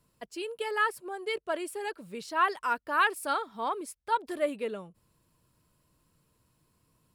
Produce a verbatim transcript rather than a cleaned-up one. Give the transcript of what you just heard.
प्राचीन कैलास मन्दिर परिसरक विशाल आकारसँ हम स्तब्ध रहि गेलहुँ।